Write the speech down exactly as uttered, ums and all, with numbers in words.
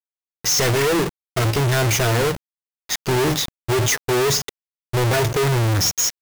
several Buckinghamshire schools which host mobile phone masts.